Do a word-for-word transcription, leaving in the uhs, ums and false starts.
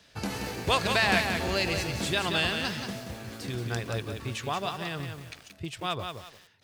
Welcome back, ladies and gentlemen, to Nightlight with Pete Schwaba. I am Pete Schwaba.